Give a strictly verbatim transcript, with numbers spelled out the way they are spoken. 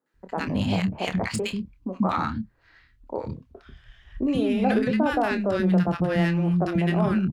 otan niin herkästi mukaan. Kun... Niin, no ylipäätään toimintatapojen muuttaminen on